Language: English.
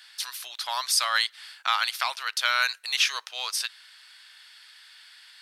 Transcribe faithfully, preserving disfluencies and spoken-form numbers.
from full time, sorry, uh, and he failed to return. Initial reports